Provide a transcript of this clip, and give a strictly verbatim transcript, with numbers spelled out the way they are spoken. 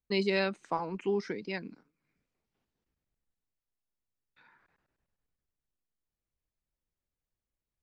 那些房租水电的。